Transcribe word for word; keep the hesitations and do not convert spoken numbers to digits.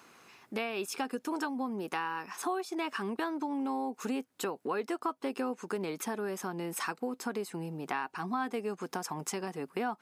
네, 이 시각 교통정보입니다. 서울 시내 강변북로 구리 쪽 월드컵대교 부근 일 차로에서는 사고 처리 중입니다. 방화대교부터 정체가 되고요.